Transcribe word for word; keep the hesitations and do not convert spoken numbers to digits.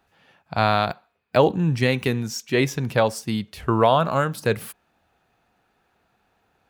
Uh, Elgton Jenkins, Jason Kelce, Teron Armstead,